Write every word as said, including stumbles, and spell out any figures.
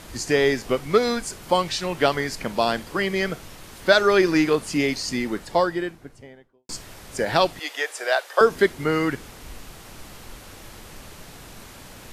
these days, but Moods functional gummies combine premium, federally legal T H C with targeted botanicals to help you get to that perfect mood